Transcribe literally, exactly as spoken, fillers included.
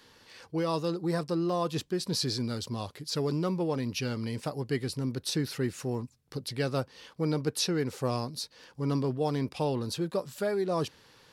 We are the we have the largest businesses in those markets. So we're number one in Germany. In fact, we're big as number two, three, four put together. We're number two in France. We're number one in Poland. So we've got very large.